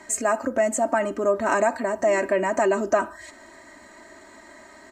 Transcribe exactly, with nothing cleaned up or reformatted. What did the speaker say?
लाख रुपयांचा पाणी पुरवठा आराखडा तयार करण्यात आला होता।